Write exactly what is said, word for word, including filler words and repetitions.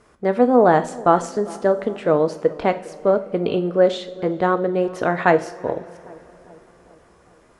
Nevertheless, Boston still controls the textbook in English and dominates our high schools.